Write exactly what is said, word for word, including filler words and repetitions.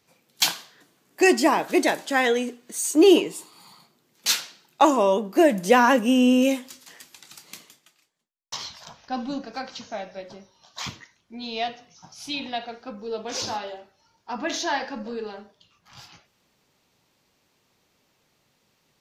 Good job, good job. Charlie, sneeze. Oh, good doggy. Кобылка как чихает, Бетти? Нет, сильно как кобыла, большая. А большая кобыла?